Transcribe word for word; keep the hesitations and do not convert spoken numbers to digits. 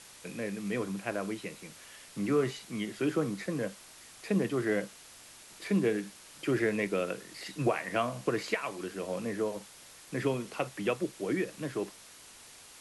那那没有什么太大危险性。你就你所以说你趁着趁着就是趁着就是那个晚上或者下午的时候，那时候那时候它比较不活跃，那时候